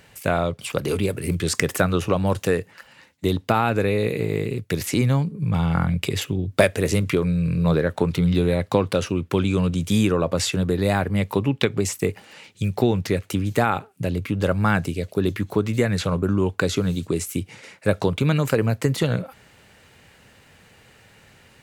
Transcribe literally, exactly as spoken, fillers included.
sta sulla teoria, per esempio scherzando sulla morte del padre eh, persino, ma anche su, beh, per esempio uno dei racconti migliori raccolta sul poligono di tiro, la passione per le armi. Ecco, tutte queste incontri, attività dalle più drammatiche a quelle più quotidiane sono per lui occasione di questi racconti, ma non faremo attenzione